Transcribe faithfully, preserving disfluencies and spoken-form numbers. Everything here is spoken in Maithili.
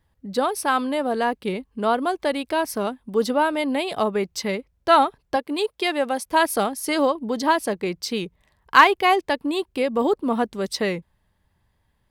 जँ सामनेवलाके नॉर्मल तरीकासँ बुझबामे नहि अबैत छै तँ तकनीक के व्यवस्थासँ सेहो बुझा सकैत छी, आइ काल्हि तकनीक के बहुत महत्व छै।